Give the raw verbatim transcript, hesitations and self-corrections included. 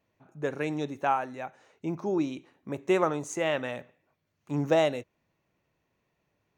del Regno d'Italia, in cui mettevano insieme in Veneto